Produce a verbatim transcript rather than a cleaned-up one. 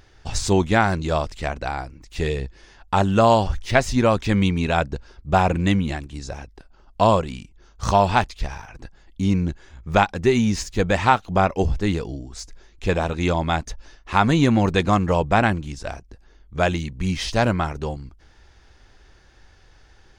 سوگند یاد کردند که الله کسی را که میمیرد بر نمی انگیزد. آری خواهد کرد. این وعده است که به حق بر عهده اوست که در قیامت همه مردگان را برانگیزد، ولی بیشتر مردم